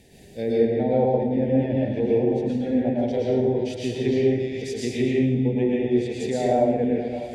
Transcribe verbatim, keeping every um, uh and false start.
jednalo poměrně dlouho, jsme měli na pořadu čtyři stěžejní body sociální